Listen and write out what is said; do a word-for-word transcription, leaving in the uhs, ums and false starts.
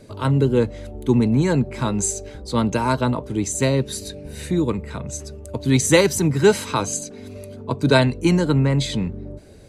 andere dominieren kannst, sondern daran, ob du dich selbst führen kannst, ob du dich selbst im Griff hast, ob du deinen inneren Menschen